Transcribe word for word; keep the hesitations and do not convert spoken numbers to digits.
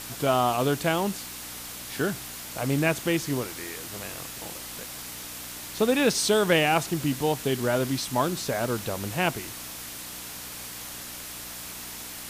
uh, other towns? Sure. I mean, that's basically what it is. I mean, I don't know what it is. So they did a survey asking people if they'd rather be smart and sad or dumb and happy.